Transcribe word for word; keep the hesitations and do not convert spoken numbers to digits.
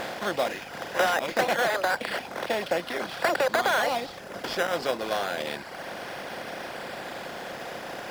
Everybody. Right. Okay. Thank you very much. Okay, thank you. Thank you. Bye-bye. Bye. Sharon's on the line.